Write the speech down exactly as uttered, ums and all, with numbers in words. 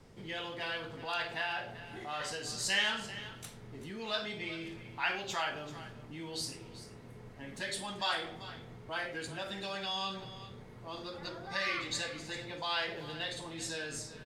Yellow guy with the black hat uh, says, Sam, if you will let me be, I will try them, you will see. And he takes one bite, right? There's nothing going on on the, the page except he's taking a bite, and the next one he says,